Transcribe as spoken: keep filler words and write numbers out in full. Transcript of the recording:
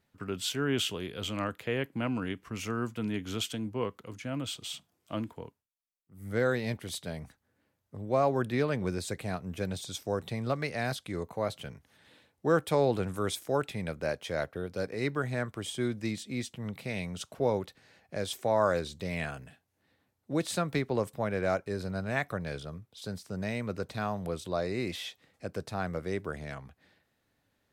interpreted seriously as an archaic memory preserved in the existing book of Genesis, unquote. Very interesting. While we're dealing with this account in Genesis fourteen, let me ask you a question. We're told in verse fourteen of that chapter that Abraham pursued these eastern kings, quote, as far as Dan, which some people have pointed out is an anachronism since the name of the town was Laish at the time of Abraham.